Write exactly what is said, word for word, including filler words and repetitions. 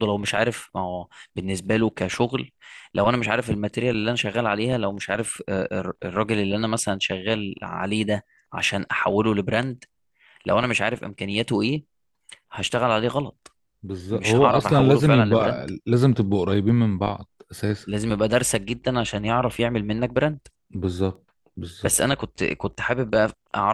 لو مش عارف، ما هو بالنسبه له كشغل، لو انا مش عارف الماتيريال اللي انا شغال عليها، لو مش عارف آه، الر- الراجل اللي انا مثلا شغال عليه ده عشان احوله لبراند، لو انا مش عارف امكانياته ايه هشتغل عليه غلط. بالظبط، مش هو هعرف اصلا احوله لازم فعلا يبقى، لبراند. لازم تبقوا قريبين من بعض اساسا. لازم يبقى دارسك جدا عشان يعرف يعمل منك براند. بالظبط بالظبط. بس انا كنت كنت حابب بقى